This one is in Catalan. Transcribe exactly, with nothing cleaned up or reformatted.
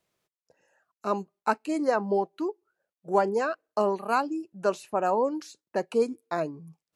Amb aquella moto guanyà el Ral·li dels Faraons d'aquell any.